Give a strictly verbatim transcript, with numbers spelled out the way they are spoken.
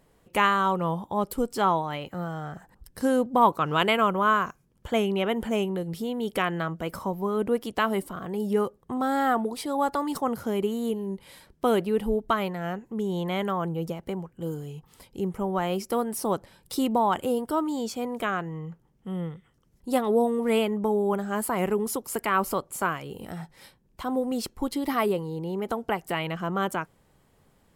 เก้าเนาะ Auto Joy อ่าคือบอกก่อนว่าแน่นอนว่าเพลงนี้เป็นเพลงหนึ่งที่มีการนำไป cover ด้วยกีตาร์ไฟฟ้านี่เยอะมากมุกเชื่อว่าต้องมีคนเคยได้ยินเปิด YouTube ไปนะมีแน่นอนเยอะแยะไปหมดเลย improvise ต้นสดคีย์บอร์ดเองก็มีเช่นกันอืมอย่างวง Rainbow นะคะสายรุ้งสุกสกาวสดใสอ่ะถ้ามุกมีพูดชื่อไทยอย่างนี้นี่ไม่ต้องแปลกใจนะคะมาจาก